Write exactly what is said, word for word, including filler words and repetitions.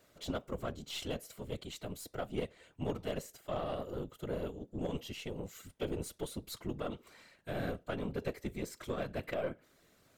zaczyna prowadzić śledztwo w jakiejś tam sprawie morderstwa, które łączy się w pewien sposób z klubem. Panią detektyw jest Chloe Decker.